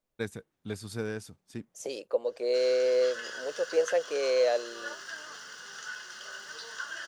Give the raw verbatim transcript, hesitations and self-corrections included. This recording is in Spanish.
Le, se- le sucede eso, sí. Sí, como que muchos piensan que al